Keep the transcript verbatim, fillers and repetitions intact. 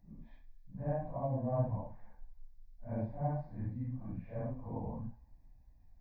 That's all right off. As fast as you could shell corn.